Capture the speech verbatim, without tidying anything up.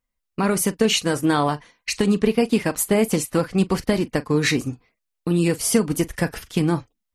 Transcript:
Маруся точно знала, что ни при каких обстоятельствах не повторит такую жизнь. У нее все будет как в кино.